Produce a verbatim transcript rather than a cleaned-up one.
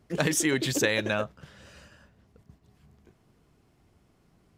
I see what you're saying now.